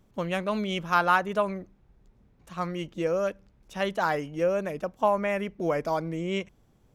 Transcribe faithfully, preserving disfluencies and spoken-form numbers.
ผมยังต้องมีภาระที่ต้องทำอีกเยอะใช้จ่ายเยอะไหนจะพ่อแม่ที่ป่วยตอนนี้